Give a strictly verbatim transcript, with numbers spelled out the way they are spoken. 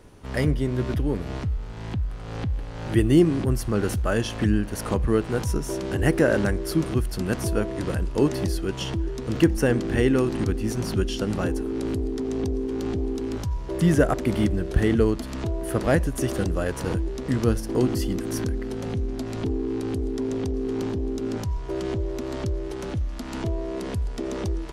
Eingehende Bedrohungen. Wir nehmen uns mal das Beispiel des Corporate-Netzes. Ein Hacker erlangt Zugriff zum Netzwerk über einen O T-Switch und gibt seinen Payload über diesen Switch dann weiter. Dieser abgegebene Payload verbreitet sich dann weiter übers O T-Netzwerk.